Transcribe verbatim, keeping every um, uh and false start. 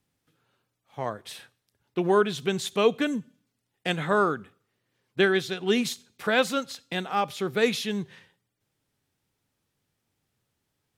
heart. The word has been spoken and heard. There is at least presence and observation